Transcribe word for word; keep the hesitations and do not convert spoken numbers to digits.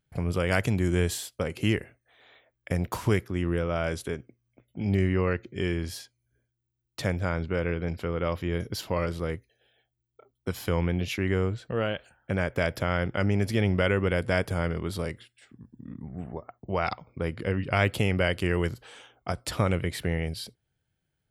and was like, I can do this like here, and quickly realized that New York is ten times better than Philadelphia as far as like the film industry goes. Right. And at that time, I mean, it's getting better, but at that time it was like, wow. Like I came back here with a ton of experience